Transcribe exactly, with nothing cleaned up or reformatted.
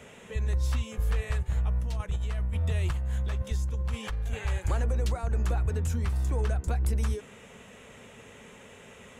Been achieving, I party every day like it's the weekend. Man, I've been around and back with the truth. Throw that back to the year.